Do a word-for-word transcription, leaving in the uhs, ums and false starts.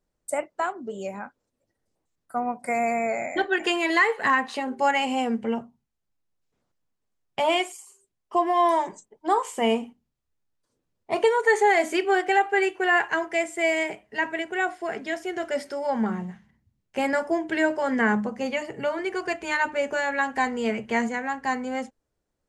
ser tan vieja, como que, No, porque en el live action, por ejemplo, es como, no sé, es que no te sé decir, porque es que la película, aunque se, la película fue, yo siento que estuvo mala, que no cumplió con nada, porque yo, lo único que tenía la película de Blancanieves, que hacía Blancanieves